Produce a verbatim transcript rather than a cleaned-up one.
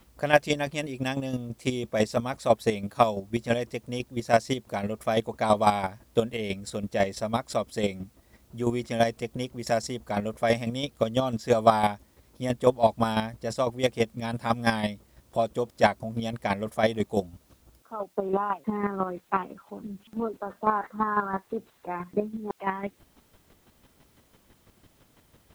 ขณะที่นักเรียนอีกนางหนึ่งที่ไปสมัครสอบเสงเข้าวิทยาลัยเทคนิควิชาชีพการรถไฟก็กล่าวว่าตนเองสนใจสมัครสอบเสงอยู่วิทยาลัยเทคนิควิชาชีพการรถไฟแห่งนี้ก็ย้อนเชื่อว่าเรียนจบออกมาจะซอกเวียกเฮ็ดงานทำง่ายพอจบจากโรงเรียนการรถไฟโดยกลุ่มเข้าไปไล่ห้าร้อยปลายคนหมดประกาศห้ามาติดกันได้เรียนได้